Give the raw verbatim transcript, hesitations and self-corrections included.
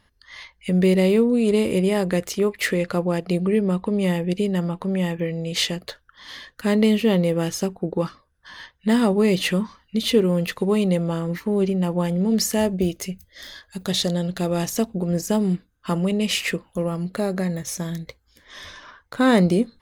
Embeera y'obwire eri ahagati y'obucweka bwa diguri makumi abiri na makumi abiri n'ishatu kandi enjura neebaasa kugwa. N'ahabw'ekyo ni kirungi kuba oine manvuuri na bwanyima omu sabiiti akashana nikabaasa kugumizamu hamwe n'eshushu orwamukaaga na sande. Kandi